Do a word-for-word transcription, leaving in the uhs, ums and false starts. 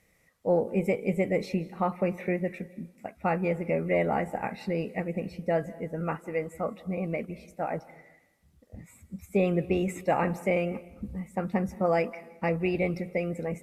Or is it is it that she halfway through the trip, like five years ago, realised that actually everything she does is a massive insult to me, and maybe she started seeing the beast that I'm seeing? I sometimes feel like I read into things and I